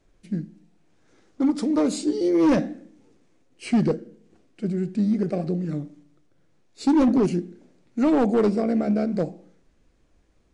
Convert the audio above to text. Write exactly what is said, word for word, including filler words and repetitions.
去。那么从它西面去的，这就是第一个大东洋。西面过去，绕过了加里曼丹岛，